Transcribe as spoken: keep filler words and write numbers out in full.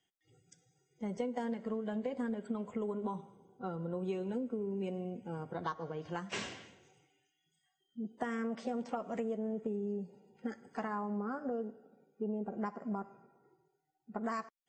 แต่จังตาในครูดังได้ทานในขนมครูนบ่เออมนุษย์ยืนนั่นคือมีนประดับเอาไว้คละตามเขียมทรอบเรียนปีนักกล่าวมาโดยมีนประดับประดับประดับ